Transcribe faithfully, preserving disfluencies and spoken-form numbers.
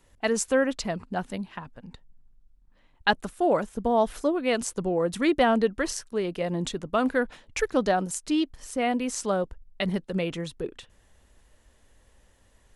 At his third attempt, nothing happened. At the fourth, the ball flew against the boards, rebounded briskly again into the bunker, trickled down the steep, sandy slope, and hit the Major's boot.